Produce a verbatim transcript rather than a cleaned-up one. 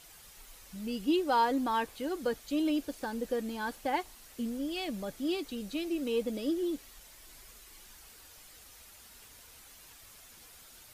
मिगी वालमार्ट च बच्चें लेई पसंद करने आस्तै इन्नियें मतियें चीजें दी मेद नेईं ही।